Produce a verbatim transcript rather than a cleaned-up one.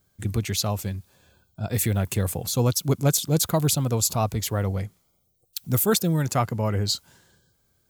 you can put yourself in uh, if you're not careful. So let's let's let's cover some of those topics right away. The first thing we're going to talk about is